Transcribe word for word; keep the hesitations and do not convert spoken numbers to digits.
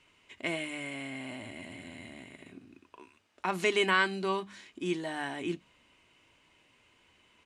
eh, avvelenando il, il